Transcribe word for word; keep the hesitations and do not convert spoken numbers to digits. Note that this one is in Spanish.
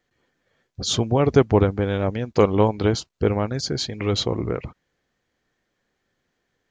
Su muerte por envenenamiento en Londres permanece sin resolver.